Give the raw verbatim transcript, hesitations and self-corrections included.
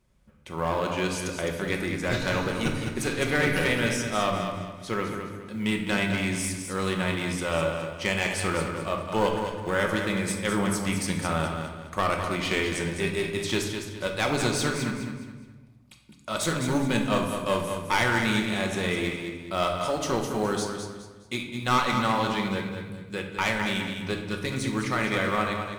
neurologist. I forget the exact title, but he, it's a, a very famous um, sort of mid nineties, early nineties uh, Gen X sort of uh, book where everything is, everyone speaks in kind of product cliches, and it, it, it's just, just uh, that was a certain, a certain movement of, of irony as a uh, cultural force, it, not acknowledging that that irony, that the things you were trying to be ironic